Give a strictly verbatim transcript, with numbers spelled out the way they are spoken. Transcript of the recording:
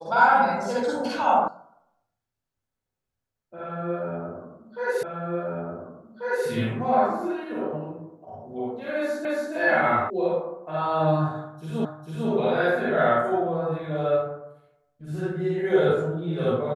我妈买这个中套，呃，还呃还行吧，就是一种，我因为是是这样，我啊、就是就是我在这边儿做过这个就是音乐综艺的